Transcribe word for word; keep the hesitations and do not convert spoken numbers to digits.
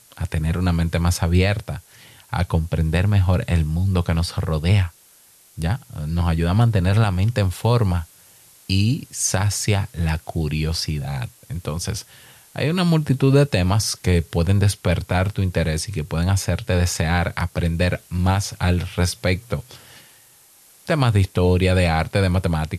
a tener una mente más abierta, a comprender mejor el mundo que nos rodea. ¿Ya? Nos ayuda a mantener la mente en forma y sacia la curiosidad. Entonces, hay una multitud de temas que pueden despertar tu interés y que pueden hacerte desear aprender más al respecto. Temas de historia, de arte, de matemáticas,